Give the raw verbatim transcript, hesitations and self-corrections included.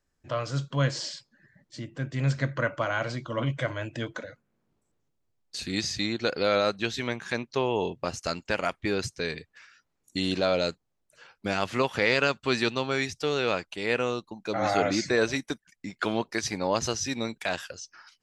Entonces, pues, sí te tienes que preparar psicológicamente, yo creo. Sí, sí, la, la verdad yo sí me engento bastante rápido, este, y la verdad me da flojera, pues yo no me he visto de vaquero con Ah, sí. camisolita y así, te- y como que si no vas así no encajas.